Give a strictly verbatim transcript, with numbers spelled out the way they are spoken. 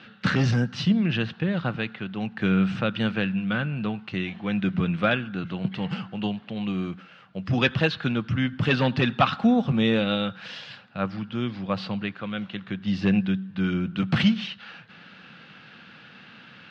très intime, j'espère, avec donc euh, Fabien Wellman donc, et Gwen de Bonnevalde, dont on, dont on, ne, on pourrait presque ne plus présenter le parcours, mais euh, à vous deux, vous rassemblez quand même quelques dizaines de, de, de prix.